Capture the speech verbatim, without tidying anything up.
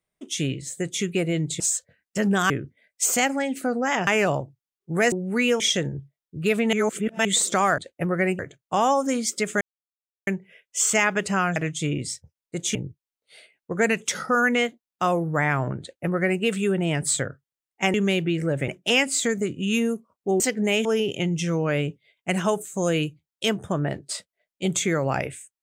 that you get into, deny, settling for less, resolution, giving your you start, and we're going to get all these different sabotage strategies that you. We're going to turn it around, and we're going to give you an answer, and you may be living an answer that you will significantly enjoy and hopefully implement into your life.